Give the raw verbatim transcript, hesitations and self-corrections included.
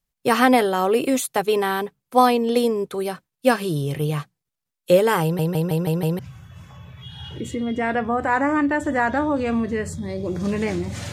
ja hänellä oli ystävinään vain lintuja ja hiiriä. Eläimiä. इसी में ज़्यादा बहुत आधा घंटा से ज़्यादा हो गया मुझे इसमें ढूंढने में